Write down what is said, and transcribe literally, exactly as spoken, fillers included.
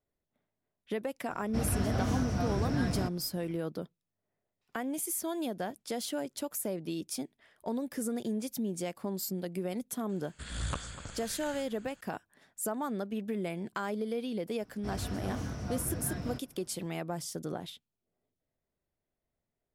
Rebecca annesiyle daha mutlu olamayacağını söylüyordu. Annesi Sonia da Joshua'yı çok sevdiği için onun kızını incitmeyeceği konusunda güveni tamdı. Joshua ve Rebecca zamanla birbirlerinin aileleriyle de yakınlaşmaya ve sık sık vakit geçirmeye başladılar.